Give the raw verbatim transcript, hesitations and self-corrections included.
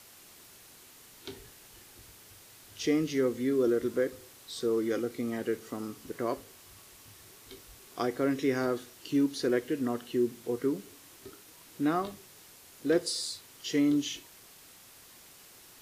change your view a little bit so you're looking at it from the top. I currently have cube selected, not cube O two. Now let's change